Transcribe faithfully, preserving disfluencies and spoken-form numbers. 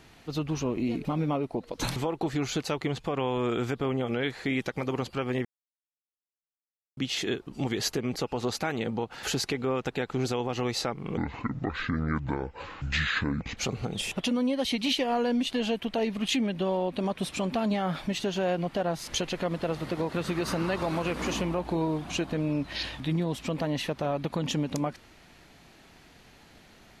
Bardzo dużo i mamy mały kłopot. Worków już całkiem sporo wypełnionych i tak na dobrą sprawę nie bić, mówię, z tym, co pozostanie, bo wszystkiego, tak jak już zauważyłeś sam, chyba się nie da dzisiaj sprzątnąć. Znaczy, no nie da się dzisiaj, ale myślę, że tutaj wrócimy do tematu sprzątania. Myślę, że no teraz przeczekamy teraz do tego okresu wiosennego. Może w przyszłym roku przy tym Dniu Sprzątania Świata dokończymy tą akcję.